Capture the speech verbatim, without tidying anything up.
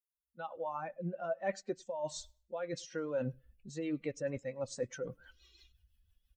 not y. And, uh, x gets false, y gets true, and z gets anything. Let's say true.